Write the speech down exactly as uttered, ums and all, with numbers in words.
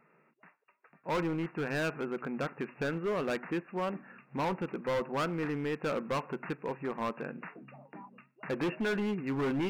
All you need to have is a conductive sensor like this one, mounted about one millimeter above the tip of your hot end. Additionally, you will need